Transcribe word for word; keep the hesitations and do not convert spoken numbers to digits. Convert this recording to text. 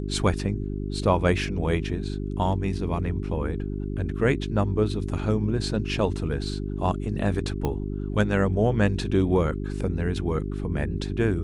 sweating, starvation wages, armies of unemployed, and great numbers of the homeless and shelterless are inevitable when there are more men to do work than there is work for men to do.